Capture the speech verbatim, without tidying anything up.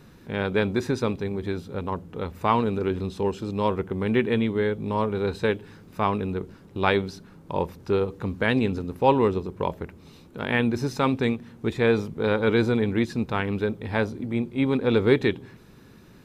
uh, then this is something which is uh, not uh, found in the original sources, nor recommended anywhere, nor, as I said, found in the lives of the companions and the followers of the Prophet. Uh, and this is something which has uh, arisen in recent times and has been even elevated